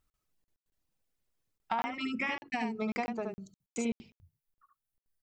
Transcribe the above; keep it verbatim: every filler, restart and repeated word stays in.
Ay, me encantan, me encantan. Sí.